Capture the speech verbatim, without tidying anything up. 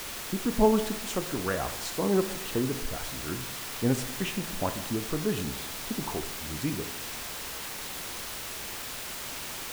He proposed to construct a raft strong enough to carry the passengers in a sufficient quantity of provisions to the coast of New Zealand.